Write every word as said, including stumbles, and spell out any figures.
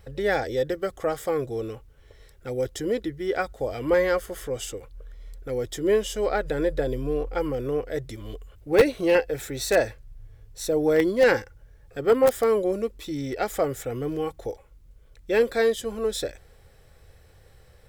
ade a yɛde bɛkora fango no, na watumi de bi akɔ aman afoforo so, na watumi nso adane dane mu ama no adi mu. Wei hia ɛfiri sɛ, sɛ wanya ɛbɛma fango no pii afa mframa mu akɔ. Yɛnka nso hono sɛ